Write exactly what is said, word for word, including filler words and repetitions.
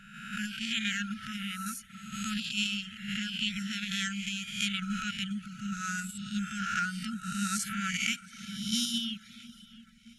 importante, un poco más importante, un poco más suave y